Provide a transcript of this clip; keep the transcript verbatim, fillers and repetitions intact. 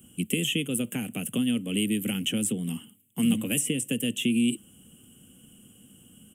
A térség az a Kárpát-kanyarban lévő Vrancsa zóna. Annak a veszélyeztetettségi